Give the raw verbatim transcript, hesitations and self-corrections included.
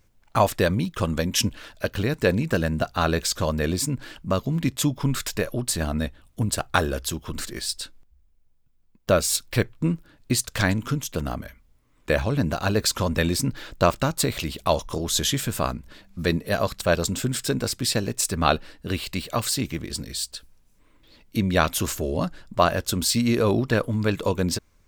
Auf der M I-Convention erklärt der Niederländer Alex Cornelissen, warum die Zukunft der Ozeane unser aller Zukunft ist. Das Captain ist kein Künstlername. Der Holländer Alex Cornelissen darf tatsächlich auch große Schiffe fahren, wenn er auch zweitausendfünfzehn das bisher letzte Mal richtig auf See gewesen ist. Im Jahr zuvor war er zum C E O der Umweltorganisation